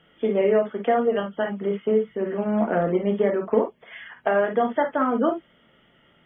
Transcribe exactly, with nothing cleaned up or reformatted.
qu'il y a eu entre quinze et vingt-cinq blessés selon euh, les médias locaux. Euh, dans certains autres